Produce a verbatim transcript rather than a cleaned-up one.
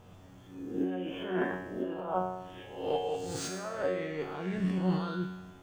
O sea, alguien dijo mal.